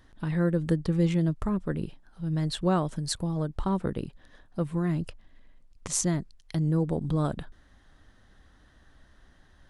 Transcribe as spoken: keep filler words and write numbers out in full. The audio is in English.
I heard of the division of property, of immense wealth and squalid poverty, of rank, descent, and noble blood.